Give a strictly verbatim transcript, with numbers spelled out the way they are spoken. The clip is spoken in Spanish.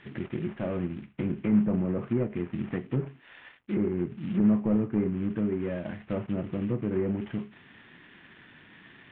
especializado en, en entomología, que es insectos. Eh, yo me acuerdo que de niñito veía, estaba sonando, pero había mucho